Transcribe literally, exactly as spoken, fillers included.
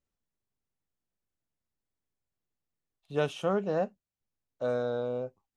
Ya şöyle, e,